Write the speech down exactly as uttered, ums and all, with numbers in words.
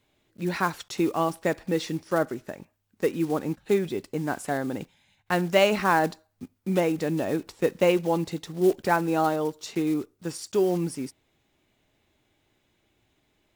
you have to ask their permission for everything that you want included in that ceremony. And they had made a note that they wanted to walk down the aisle to the Stormzy.